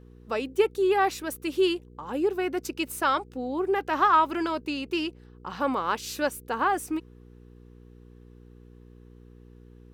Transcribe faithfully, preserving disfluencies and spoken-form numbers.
वैद्यकीयाश्वस्तिः आयुर्वेदचिकित्सां पूर्णतः आवृणोति इति अहम् आश्वस्तः अस्मि।